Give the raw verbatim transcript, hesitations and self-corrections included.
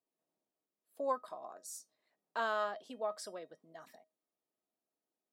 for cause, uh, he walks away with nothing.